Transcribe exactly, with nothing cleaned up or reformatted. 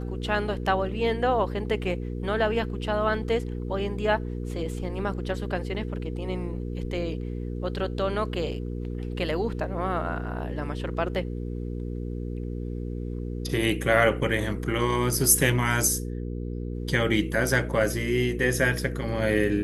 escuchando, está volviendo, o gente que no lo había escuchado antes, hoy en día se, se anima a escuchar sus canciones porque tienen este otro tono que, que le gusta, ¿no? A, a la mayor parte. Sí, claro, por ejemplo, esos temas que ahorita sacó así de salsa como el